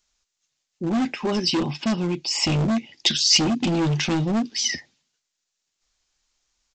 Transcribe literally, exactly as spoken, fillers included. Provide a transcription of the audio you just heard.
What was your favorite thing to see in your travels?